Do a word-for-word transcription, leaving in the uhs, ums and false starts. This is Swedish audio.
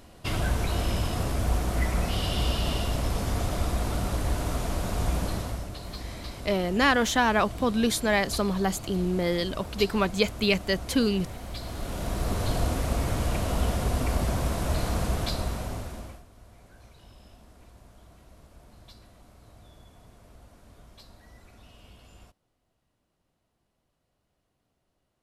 Eh, nära och kära och poddlyssnare som har läst in mejl, och det kommer att vara jätte, jätte tungt.